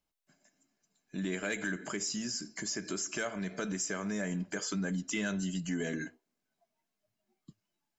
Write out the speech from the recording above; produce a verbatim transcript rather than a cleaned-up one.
Les règles précisent que cet Oscar n'est pas décerné à une personnalité individuelle.